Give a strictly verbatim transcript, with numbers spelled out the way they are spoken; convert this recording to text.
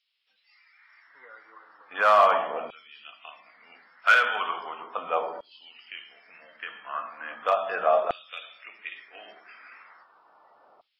या अय्युहल्लज़ीना आमनू, ऐ वो लोगों जो अल्लाह और रसूल के हुक्मों के मानने का इरादा कर चुके हो,